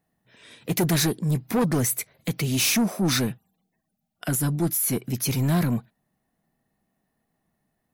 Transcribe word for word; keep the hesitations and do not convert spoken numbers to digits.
Это даже не подлость, это еще хуже. Озаботься ветеринаром